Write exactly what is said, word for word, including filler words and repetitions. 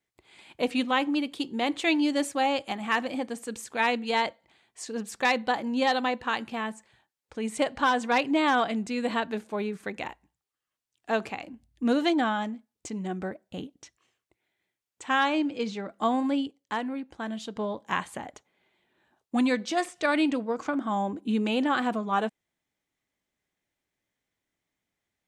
If you'd like me to keep mentoring you this way and haven't hit the subscribe yet, subscribe button yet on my podcast, please hit pause right now and do that before you forget. Okay, moving on to number eight. Time is your only unreplenishable asset. When you're just starting to work from home, you may not have a lot of